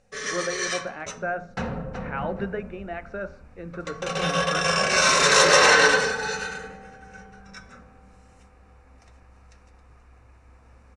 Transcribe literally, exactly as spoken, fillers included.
were they able to access? How did they gain access into the system in the first place?